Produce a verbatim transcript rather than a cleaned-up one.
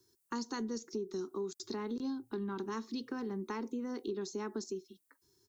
Ha estat descrita a Austràlia, el nord d'Àfrica, l'Antàrtida i l'Oceà Pacífic.